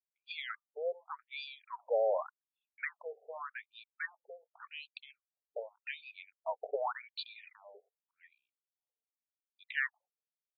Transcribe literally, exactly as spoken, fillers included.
according to